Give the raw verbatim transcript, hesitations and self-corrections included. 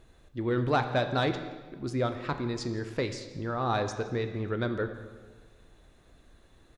You were in black that night. It was the unhappiness in your face, in your eyes, that made me remember.